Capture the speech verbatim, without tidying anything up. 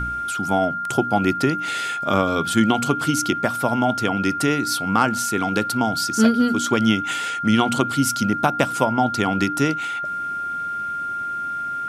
souvent trop endetté. Euh, c'est une entreprise qui est performante et endettée, son mal, c'est l'endettement. C'est ça mm-hmm. qu'il faut soigner. Mais une entreprise qui n'est pas performante et endettée,